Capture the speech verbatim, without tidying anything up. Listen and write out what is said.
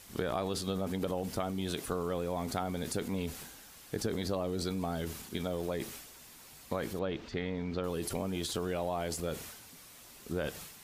I listened to nothing but old time music for a really long time, and it took me, it took me till I was in my, you know, late, like late teens, early twenties to realize that, that